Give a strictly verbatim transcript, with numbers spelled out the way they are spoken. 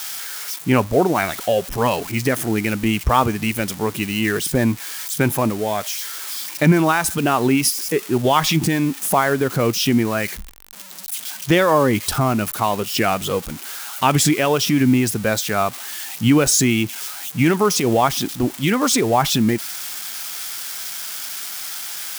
you know, borderline like all pro. He's definitely going to be probably the defensive rookie of the year. It's been, it's been fun to watch. And then last but not least, it, Washington fired their coach, Jimmy Lake. There are a ton of college jobs open. Obviously, L S U to me is the best job. U S C, University of Washington. The University of Washington made